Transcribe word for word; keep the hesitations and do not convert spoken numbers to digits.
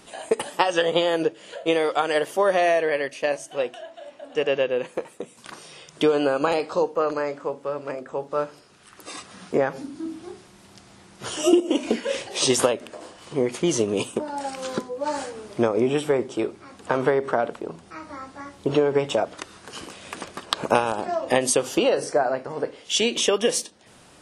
has her hand, you know, on her forehead or at her chest, like, da da da da, doing the mea culpa, mea culpa, mea culpa. Yeah. She's like, you're teasing me. No, you're just very cute. I'm very proud of you. You're doing a great job. Uh, and Sophia's got like the whole thing. She she'll just